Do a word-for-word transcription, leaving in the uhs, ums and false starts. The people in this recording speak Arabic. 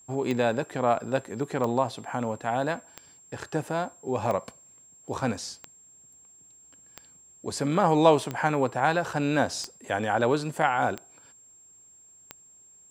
هو إذا ذكر ذكر الله سبحانه وتعالى اختفى وهرب وخنس، وسماه الله سبحانه وتعالى خناس، يعني على وزن فعال.